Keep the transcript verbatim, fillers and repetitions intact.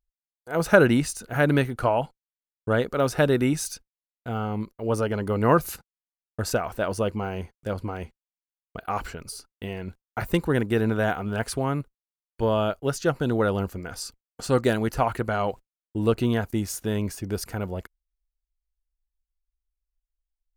I was headed east. I had to make a call, right? But I was headed east. Um, was I going to go north or south? That was like my, that was my, my options. And I think we're going to get into that on the next one, but let's jump into what I learned from this. So again, we talked about looking at these things through this kind of like